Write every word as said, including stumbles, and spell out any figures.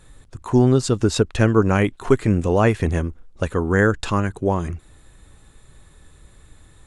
The coolness of the September night quickened the life in him like a rare tonic wine.